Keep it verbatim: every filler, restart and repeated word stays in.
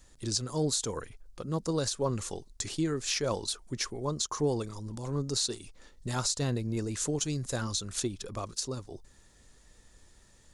It is an old story, but not the less wonderful, to hear of shells which were once crawling on the bottom of the sea, now standing nearly fourteen thousand feet above its level.